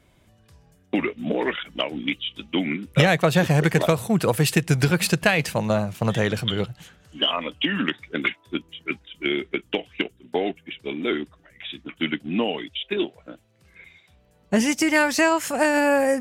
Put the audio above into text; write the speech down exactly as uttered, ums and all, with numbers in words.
Goedemorgen, nou niets te doen. Ja, ik wou zeggen, heb ik het wel goed? Of is dit de drukste tijd van, uh, van het hele gebeuren? Ja, natuurlijk. En het, het, het, uh, het tochtje op de boot is wel leuk, maar ik zit natuurlijk nooit stil. Hè? Zit u nou zelf uh,